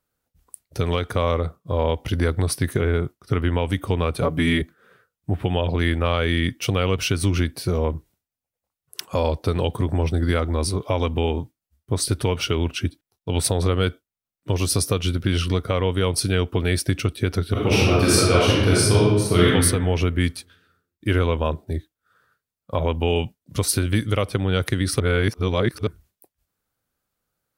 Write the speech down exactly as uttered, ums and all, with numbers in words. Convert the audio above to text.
ten lekár pri diagnostike, ktorý by mal vykonať, aby mu pomáhali naj, čo najlepšie zúžiť ten okruh možných diagnóz, alebo proste to lepšie určiť. Lebo samozrejme môže sa stať, že ty prídeš k lekárovi a on si nie je úplne istý, čo tie, tak ťa pošle desať ďalších testov, z ktorých osem môže byť irelevantných. Alebo proste vrátia mu nejaké výsledky.